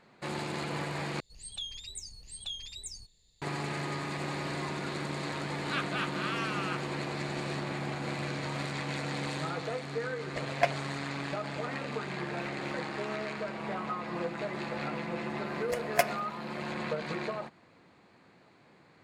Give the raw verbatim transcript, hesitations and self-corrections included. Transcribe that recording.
think Gary's got a plan for you guys if they can shut down on rotation. I don't know if he's going to do it or not, but we thought